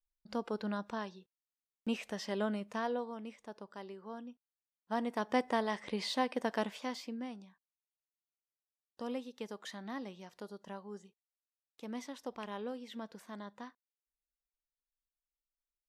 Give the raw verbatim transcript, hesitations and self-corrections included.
τόπο του να πάγει. Νύχτα σελώνει τ' άλογο, νύχτα το καλιγόνι, βάνει τα πέταλα χρυσά και τα καρφιά σημαίνια. Το έλεγε και το ξανάλεγε αυτό το τραγούδι και μέσα στο παραλόγισμα του θανατά